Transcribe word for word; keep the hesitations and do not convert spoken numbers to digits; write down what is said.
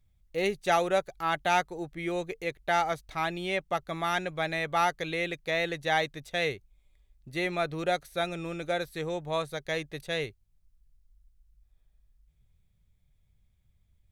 एहि चाउरक आटाक उपयोग एकटा स्थानीय पकमान बनयबाक लेल कयल जाइत छै, जे मधुरक सङ्ग नुनगर सेहो भऽ सकैत छै।